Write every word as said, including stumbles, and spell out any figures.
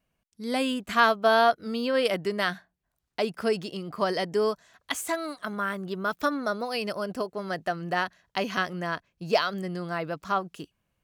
ꯂꯩ ꯊꯥꯕ ꯃꯤꯑꯣꯏ ꯑꯗꯨꯅ ꯑꯩꯈꯣꯏꯒꯤ ꯏꯪꯈꯣꯜ ꯑꯗꯨ ꯑꯁꯪ ꯑꯃꯥꯟꯒꯤ ꯃꯐꯝ ꯑꯃ ꯑꯣꯏꯅ ꯑꯣꯟꯊꯣꯛꯄ ꯃꯇꯝꯗ ꯑꯩꯍꯥꯛꯅ ꯌꯥꯝꯅ ꯅꯨꯡꯉꯥꯏꯕ ꯐꯥꯎꯈꯤ ꯫